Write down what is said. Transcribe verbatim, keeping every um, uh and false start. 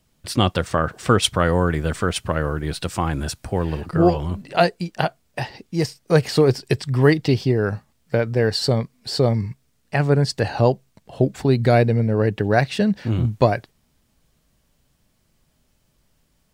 It's not their far, first priority. Their first priority is to find this poor little girl. Well, I, I, yes, like so. It's it's great to hear that there's some some evidence to help, hopefully, guide them in the right direction. Mm. But